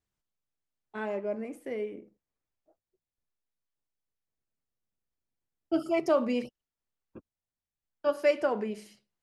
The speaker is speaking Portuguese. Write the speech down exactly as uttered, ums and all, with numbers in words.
Ai, agora nem sei. Tô feito ao bife. Tô feito ao bife.